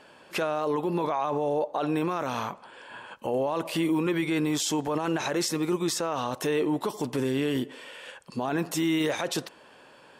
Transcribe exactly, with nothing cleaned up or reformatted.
ka lagu magacaabo Al-Nimara oo halkii uu nabigeeni suubanaan naxariis nabigiisa ahaatee uu ka khudbadeeyay maalintii xajat